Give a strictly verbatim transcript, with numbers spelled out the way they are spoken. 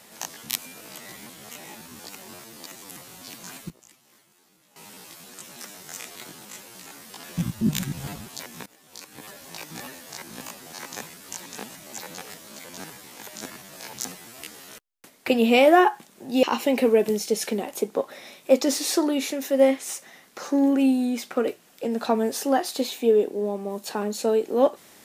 Can you hear that? Yeah, I think a ribbon's disconnected, but if there's a solution for this, please put it in the comments. Let's just view it one more time so it looks.